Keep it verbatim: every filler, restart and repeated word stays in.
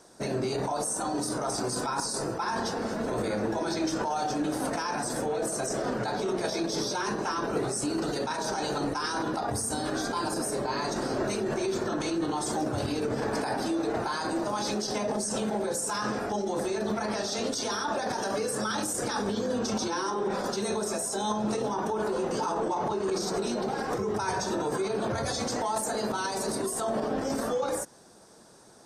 Entender quais são os próximos passos por parte do governo, como a gente pode unificar as forças daquilo que a gente já está produzindo, o debate está levantado, está pulsante, está na sociedade, tem o texto também do nosso companheiro que está aqui, o deputado, então a gente quer conseguir conversar com o governo para que a gente abra cada vez mais caminho de diálogo, de negociação, tenha um apoio, um apoio restrito por parte do governo, para que a gente possa levar essa discussão com força.